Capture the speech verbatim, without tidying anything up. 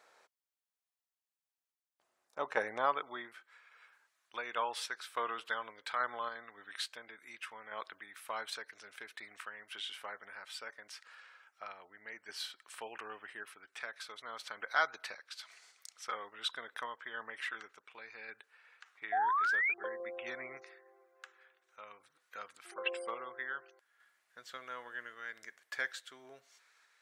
Okay, now that we've laid all six photos down on the timeline, we've extended each one out to be five seconds and fifteen frames, which is five and a half seconds. Uh, we made this folder over here for the text, so now it's time to add the text. So we're just going to come up here and make sure that the playhead here is at the very beginning of, of the first photo here. And so now we're going to go ahead and get the text tool.